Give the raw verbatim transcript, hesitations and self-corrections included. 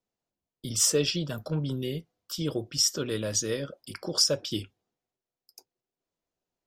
Il s'agit d'un combiné tir au pistolet laser et course à pied.